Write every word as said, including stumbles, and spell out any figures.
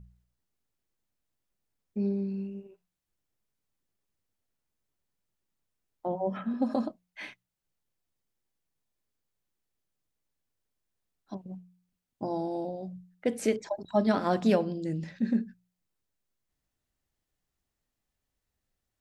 음, 어, 어, 어, 그치. 전, 전혀 악이 없는.